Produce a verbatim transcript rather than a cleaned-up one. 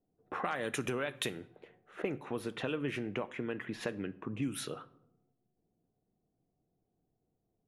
Prior to directing, Fink was a television documentary segment producer.